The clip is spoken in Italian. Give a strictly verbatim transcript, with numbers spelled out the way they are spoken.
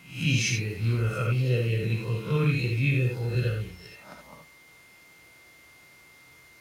difficile di una famiglia di agricoltori che vive poveramente.